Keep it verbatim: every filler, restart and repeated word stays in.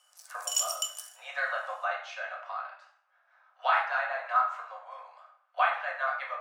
from above, neither let the light shine upon it. Why died I not from the womb? Why did I not give up